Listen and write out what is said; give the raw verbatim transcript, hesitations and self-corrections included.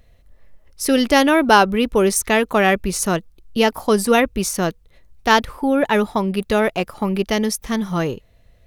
চুলতানৰ বাৱড়ী পৰিষ্কাৰ কৰাৰ পিছত ইয়াক সজোৱাৰ পিছত তাত সুৰ আৰু সংগীতৰ এক সংগীতানুষ্ঠান হয়।